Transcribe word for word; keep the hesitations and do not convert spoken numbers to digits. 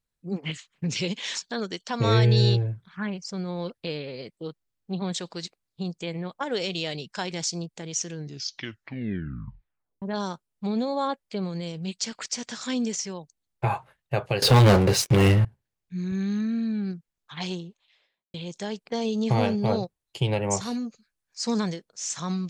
ですね。なので、たえまに、え、はい、その、えっと、日本食品店のあるエリアに買い出しに行ったりするんですけど、ただ、物はあってもね、めちゃくちゃ高いんですよ。あ、やっぱりそうなんですね。うーん。はい。えー、だいたい日はい、はい。本の気になります。さん、そうなんです。さん